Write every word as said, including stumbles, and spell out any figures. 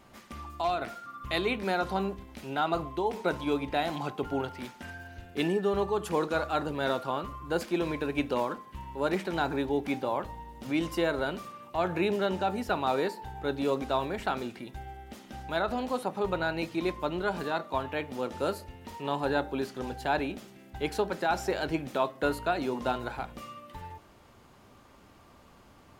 और elite marathon नामक दो प्रतियोगिताएं महत्वपूर्ण थी। इन्हीं दोनों को छोड़कर अर्ध मैराथन, दस किलोमीटर की दौड़, वरिष्ठ नागरिकों की दौड़, व्हीलचेयर रन और ड्रीम रन का भी समावेश प्रतियोगिताओं में शामिल थी। मैराथन को सफल बनाने के लिए पंद्रह हज़ार कॉन्ट्रैक्ट वर्कर्स, नौ हज़ार पुलिस कर्मचारी, एक सौ पचास से अधिक डॉक्टर्स का योगदान रहा।